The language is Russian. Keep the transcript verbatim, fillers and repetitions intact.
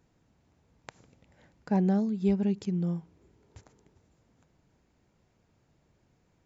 канал еврокино